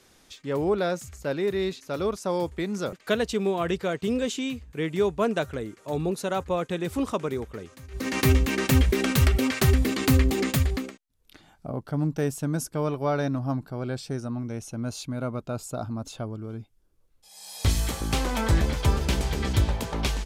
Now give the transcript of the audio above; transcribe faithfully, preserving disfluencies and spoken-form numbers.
یولس څلېرویشت څلور سوه پنځه. کله چې مو اړیکه ټینګه شي ریډیو بند کړئ او موږ سره په ټلیفون خبرې وکړئ. او که موږ ته اس ام اس کول غواړئ نو هم کولی شئ. زموږ د اس ام اس شمیره به تاسو ته احمد شاه ولولئ.